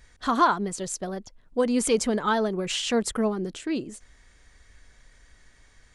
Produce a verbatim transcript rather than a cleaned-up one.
Haha, Mister Spilett. What do you say to an island where shirts grow on the trees?